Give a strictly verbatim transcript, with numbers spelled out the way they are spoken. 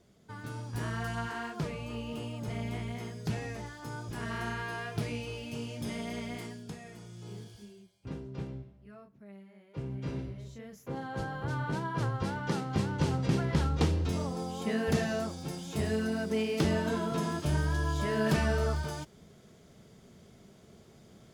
I remember, I remember to keep your precious love. Well, before should-o, should-be-do, should-o.